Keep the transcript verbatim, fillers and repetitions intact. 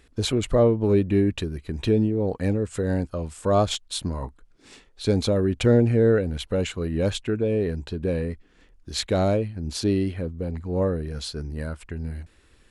This was probably due to the continual interference of frost smoke. Since our return here, and especially yesterday and today, the sky and sea have been glorious in the afternoon.